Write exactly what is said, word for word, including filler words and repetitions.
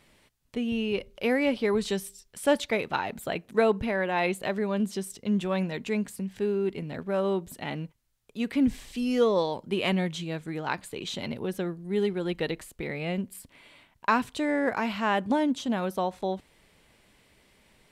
The area here was just such great vibes, like robe paradise. Everyone's just enjoying their drinks and food in their robes, and you can feel the energy of relaxation. It was a really, really good experience. After I had lunch and I was all full,